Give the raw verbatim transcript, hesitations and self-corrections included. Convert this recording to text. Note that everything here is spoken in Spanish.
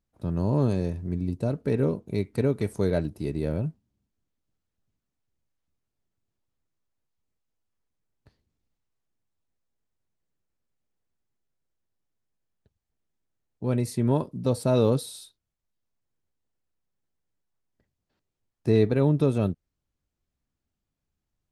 ¿no? Es militar, pero eh, creo que fue Galtieri, a ver. Buenísimo, dos a dos. Te pregunto, John,